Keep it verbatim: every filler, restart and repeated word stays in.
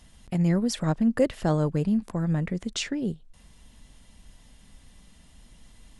and there was Robin Goodfellow waiting for him under the tree.